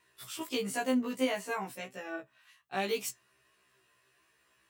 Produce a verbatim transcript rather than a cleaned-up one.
je trouve qu'il y a une certaine beauté à ça, en fait. Euh, euh,